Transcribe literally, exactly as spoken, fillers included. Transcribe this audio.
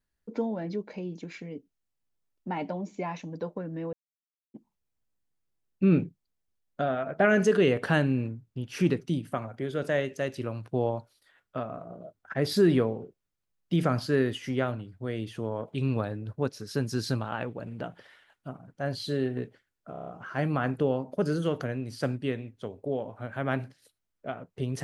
中文就可以就是买东西啊什么都会没有。嗯，呃，当然这个也看你去的地方了。比如说在在吉隆坡，呃，还是有地方是需要你会说英文或者甚至是马来文的，呃，但是呃还蛮多，或者是说可能你身边走过还还蛮呃平常。